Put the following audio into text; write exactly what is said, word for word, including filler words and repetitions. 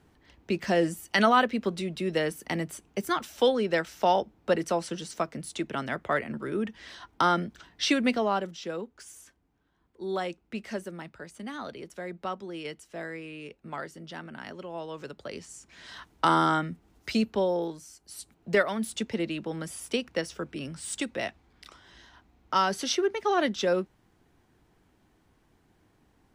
because, and a lot of people do do this, and it's it's not fully their fault, but it's also just fucking stupid on their part and rude. Um, she would make a lot of jokes, like, because of my personality. It's very bubbly. It's very Mars and Gemini, a little all over the place. Um, people's, their own stupidity will mistake this for being stupid. Uh, so she would make a lot of jokes.